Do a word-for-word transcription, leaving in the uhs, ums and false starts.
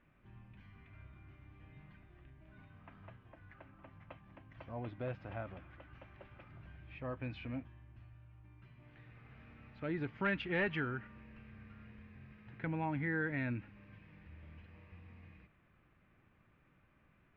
It's always best to have a sharp instrument. So I use a French edger to come along here and